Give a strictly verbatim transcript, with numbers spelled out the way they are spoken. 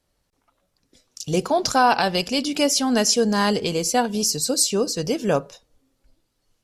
Les contrats avec l'Éducation nationale et les services sociaux se développent.